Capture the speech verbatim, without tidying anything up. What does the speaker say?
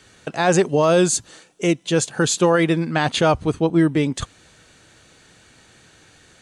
As it was, it just, her story didn't match up with what we were being told.